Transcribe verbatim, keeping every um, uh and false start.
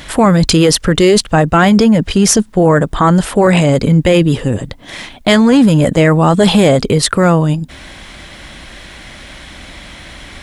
Deformity is produced by binding a piece of board upon the forehead in babyhood and leaving it there while the head is growing.